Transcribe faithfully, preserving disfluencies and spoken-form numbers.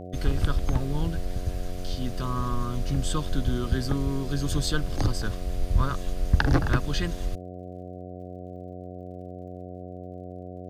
K F R point world qui est un, une sorte de réseau, réseau social pour traceurs. Voilà, à la prochaine.